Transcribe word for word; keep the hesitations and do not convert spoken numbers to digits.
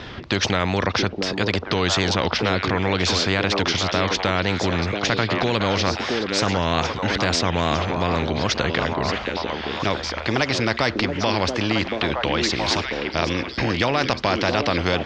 Liittyykö nämä murrokset jotenkin toisiinsa? Onko nämä kronologisessa järjestyksessä tai onko tämä niin kuin, onko nämä kaikki kolme osa samaa, yhtä ja samaa vallankumousta ikään kuin? No, kyllä mä näkisin, että nämä kaikki vahvasti liittyy toisiinsa. Ähm, jollain tapaa tämä datan